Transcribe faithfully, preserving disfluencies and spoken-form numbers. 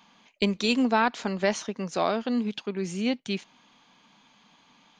In Gegenwart von wässrigen Säuren hydrolysiert die